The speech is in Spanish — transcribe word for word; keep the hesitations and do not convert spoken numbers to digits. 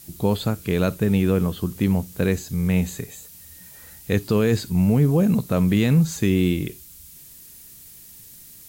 cosa que él ha tenido en los últimos tres meses. Esto es muy bueno también si